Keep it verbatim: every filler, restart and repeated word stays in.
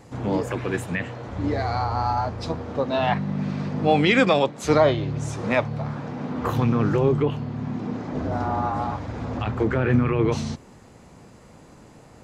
もうそこですね。いやーちょっとねもう見るのも辛いですよねやっぱ。このロゴ、いやー憧れのロゴ。